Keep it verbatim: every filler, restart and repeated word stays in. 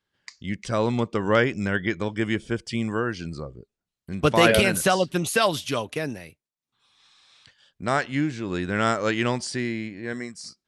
You tell them what to write, and they're get, they'll give you fifteen versions of it. But they can't minutes. sell it themselves, Joe, can they? Not usually. They're not like you don't see. I mean,